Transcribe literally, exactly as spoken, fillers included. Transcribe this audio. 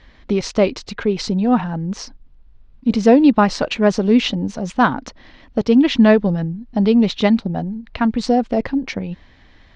the estate decrease in your hands. It is only by such resolutions as that that English noblemen and English gentlemen can preserve their country.